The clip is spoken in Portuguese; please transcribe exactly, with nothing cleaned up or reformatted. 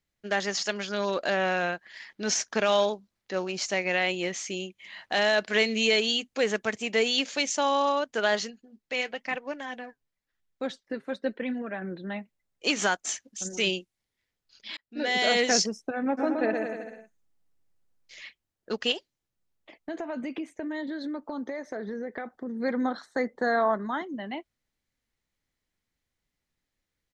às vezes estamos no, uh, no scroll pelo Instagram e assim, uh, aprendi aí, depois a partir daí foi só, toda a gente me pede a carbonara. Foste, foste aprimorando, não é? Exato, sim. Mas... Acho que isso também me acontece. O quê? Não, estava a dizer que isso também às vezes me acontece, às vezes acabo por ver uma receita online, não é?